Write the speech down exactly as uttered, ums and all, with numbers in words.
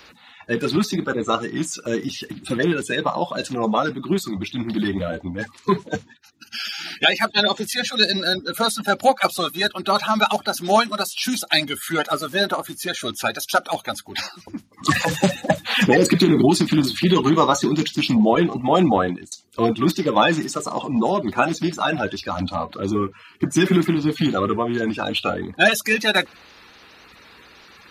Das Lustige bei der Sache ist, ich verwende das selber auch als eine normale Begrüßung in bestimmten Gelegenheiten. Ne? Ja, ich habe eine Offizierschule in, in Fürstenfeldbruck absolviert und dort haben wir auch das Moin und das Tschüss eingeführt, also während der Offizierschulzeit. Das klappt auch ganz gut. Ja, es gibt ja eine große Philosophie darüber, was der Unterschied zwischen Moin und Moin Moin ist. Und lustigerweise ist das auch im Norden keineswegs einheitlich gehandhabt. Also es gibt sehr viele Philosophien, aber da wollen wir ja nicht einsteigen. Ja, es gilt ja der